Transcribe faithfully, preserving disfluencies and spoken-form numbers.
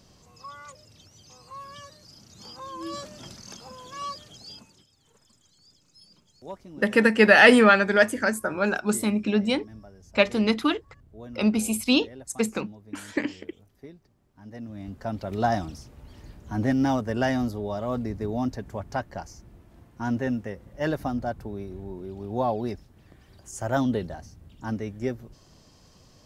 ده كده كده ايوه انا دلوقتي خلاص. طب لا بص، يعني نيكلوديان، كارتون نتورك، ام بي سي ثري، سبيستون. And then we encountered lions, and then now the lions were already, they wanted to attack us, and then the elephant that we, we, we were with surrounded us and they gave